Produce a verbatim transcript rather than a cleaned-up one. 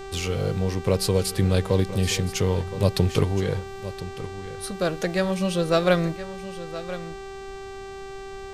že môžu pracovať s tým najkvalitnejším, čo na tom trhu je. Super, tak ja možno, že zavrem